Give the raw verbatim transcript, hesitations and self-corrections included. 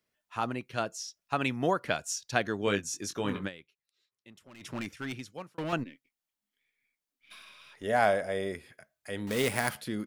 how many cuts, how many more cuts Tiger Woods is going to make in twenty twenty-three. He's one for one, Nick. Yeah, I I may have to